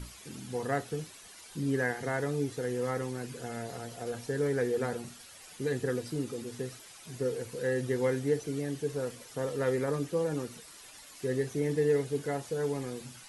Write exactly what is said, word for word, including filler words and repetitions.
borracho, y la agarraron y se la llevaron a, a, a la selva y la violaron entre los cinco. Entonces eh, llegó al día siguiente, o sea, la violaron toda la noche, y al día siguiente llegó a su casa, bueno,